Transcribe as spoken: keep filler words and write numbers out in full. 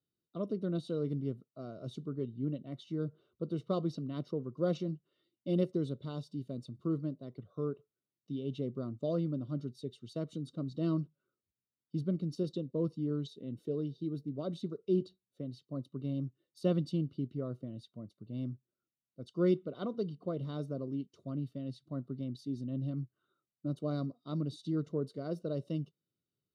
I don't think they're necessarily going to be a, a super good unit next year, but there's probably some natural regression. And if there's a pass defense improvement that could hurt the A J Brown volume and the one hundred six receptions comes down. He's been consistent both years in Philly. He was the wide receiver eight fantasy points per game, seventeen P P R fantasy points per game. That's great, but I don't think he quite has that elite twenty fantasy point per game season in him. That's why I'm I'm going to steer towards guys that I think